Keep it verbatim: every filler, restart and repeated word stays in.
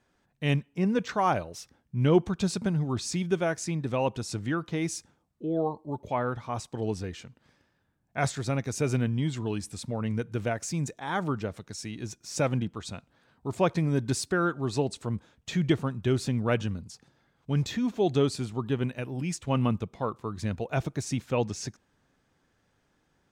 And in the trials, no participant who received the vaccine developed a severe case or required hospitalization. AstraZeneca says in a news release this morning that the vaccine's average efficacy is seventy percent, reflecting the disparate results from two different dosing regimens. When two full doses were given at least one month apart, for example, efficacy fell to six.